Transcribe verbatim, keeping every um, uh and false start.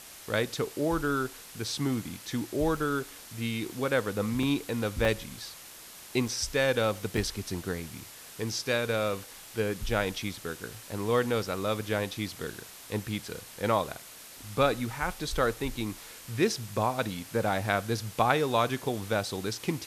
right? To order the smoothie, to order the whatever, the meat and the veggies, instead of the biscuits and gravy, instead of the giant cheeseburger. And Lord knows I love a giant cheeseburger and pizza and all that. But you have to start thinking, this body that I have, this biological vessel, this container